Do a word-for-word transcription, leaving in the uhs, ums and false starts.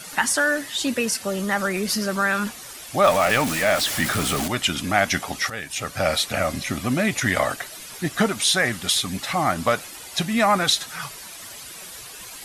Professor, she basically never uses a broom. Well, I only ask because a witch's magical traits are passed down through the matriarch. It could have saved us some time, but to be honest,